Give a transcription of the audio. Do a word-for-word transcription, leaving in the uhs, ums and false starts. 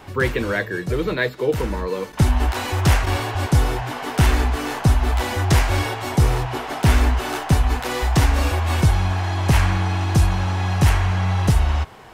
breaking records. It was a nice goal for Marlowe.